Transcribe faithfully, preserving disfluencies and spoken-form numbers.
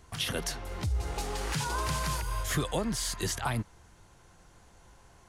Schritt. Für uns ist ein